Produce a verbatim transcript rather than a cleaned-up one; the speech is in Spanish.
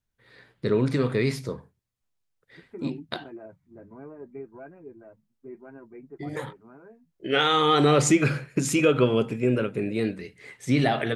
De lo último que he visto. Es que la Y, última, ah, la, la nueva de Blade Runner, es la Blade Runner dos mil cuarenta no, y nueve. no, no, sigo, sigo como teniéndolo pendiente. Sí, la, la